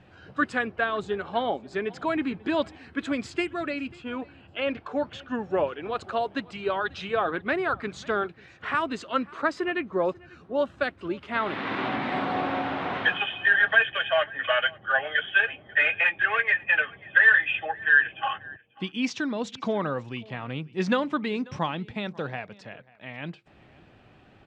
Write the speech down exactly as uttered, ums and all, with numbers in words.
for ten thousand homes, and it's going to be built between State Road eighty-two and Corkscrew Road in what's called the D R G R. But many are concerned how this unprecedented growth will affect Lee County. It's just, you're basically talking about it growing a city and, and doing it in a very short period of time. The easternmost corner of Lee County is known for being prime panther habitat, and